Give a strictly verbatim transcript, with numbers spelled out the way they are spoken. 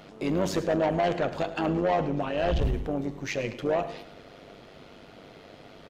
Et non, c'est pas normal qu'après un mois de mariage, elle n'ait pas envie de coucher avec toi.